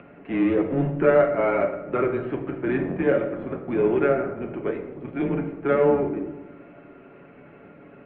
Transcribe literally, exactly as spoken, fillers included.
que apunta a dar atención preferente a las personas cuidadoras de nuestro país. Nosotros tenemos registrado